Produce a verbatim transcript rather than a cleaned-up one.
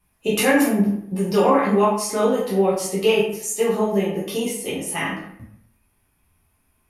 He turned from the door and walked slowly towards the gate, still holding the keys in his hand.